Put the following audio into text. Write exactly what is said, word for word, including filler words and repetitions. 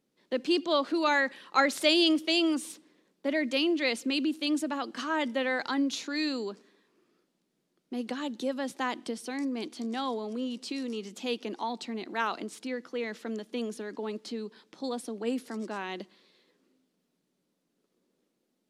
The people who are, are saying things that are dangerous, maybe things about God that are untrue. May God give us that discernment to know when we too need to take an alternate route and steer clear from the things that are going to pull us away from God.